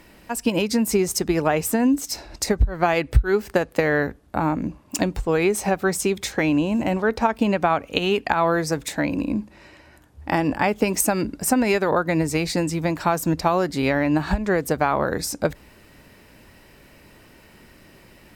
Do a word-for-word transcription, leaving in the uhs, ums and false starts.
Asking agencies to be licensed to provide proof that their um, employees have received training, and we're talking about eight hours of training. And I think some, some of the other organizations, even cosmetology, are in the hundreds of hours of